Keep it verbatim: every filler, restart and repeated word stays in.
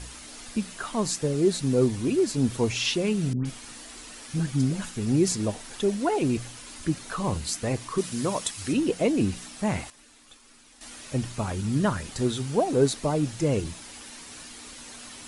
because there is no reason for shame. But nothing is locked away, because there could not be any theft, and by night as well as by day.